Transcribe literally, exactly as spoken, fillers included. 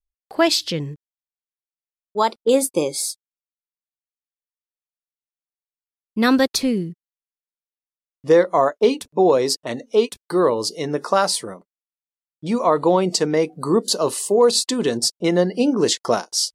Question. What is this? Number two. There are eight boys and eight girls in the classroom. You are going to make groups of four students in an English class.